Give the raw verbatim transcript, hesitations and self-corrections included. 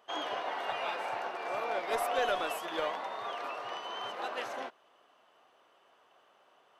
Ouais, respect là, Massilia.